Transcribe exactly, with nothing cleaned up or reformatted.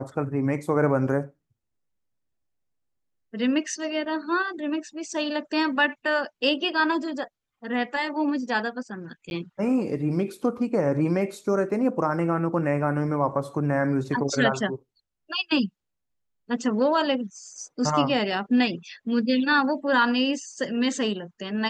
आजकल रीमेक्स वगैरह बन रहे हैं। रिमिक्स वगैरह, हाँ रिमिक्स भी सही लगते हैं, बट एक ही गाना जो ज- रहता है वो मुझे ज्यादा पसंद आते हैं। नहीं, रीमिक्स तो ठीक है, रीमेक्स जो रहते हैं ना, ये पुराने गानों को नए गानों में वापस को नया म्यूजिक वगैरह अच्छा डाल अच्छा, के। नहीं नहीं, अच्छा वो वाले, उसकी हाँ। कह रहे हो आप? नहीं, मुझे ना वो पुराने ही स- में सही लगते हैं, नए